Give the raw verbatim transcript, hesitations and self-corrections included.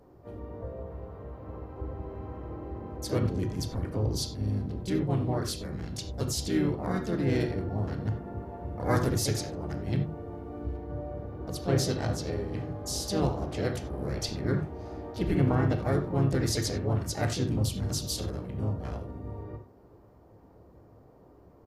Let's go ahead and delete these particles and do one more experiment. Let's do R thirty-eight A one, or R thirty-six A one, I mean. Let's place it as a still object right here, keeping in mind that R one thirty-six A one is actually the most massive star that we know about.